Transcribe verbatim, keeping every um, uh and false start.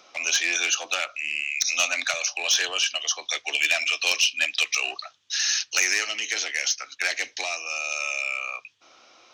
vam decidir que, escolta, no anem cadascú a la seva, sinó que, escolta, coordinem-nos a tots, anem tots a una. La idea una mica és aquesta, crear aquest pla de